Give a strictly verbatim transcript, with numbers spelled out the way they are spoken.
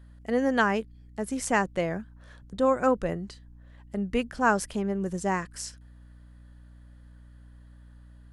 And in the night, as he sat there, the door opened, and Big Klaus came in with his axe.